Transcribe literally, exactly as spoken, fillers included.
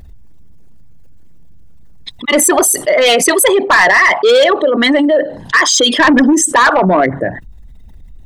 Mas se você, é, se você reparar, eu, pelo menos, ainda achei que ela não estava morta.